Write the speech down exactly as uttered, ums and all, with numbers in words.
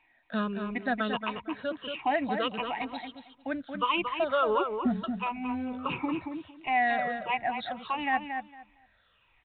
ähm, mittlerweile achtundvierzig Folgen sind, also eigentlich uns weit voraus ähm, und, äh, und seid also schon voll